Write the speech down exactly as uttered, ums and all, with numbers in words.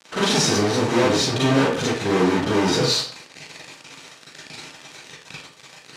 Criticisms of the editor do not particularly please us.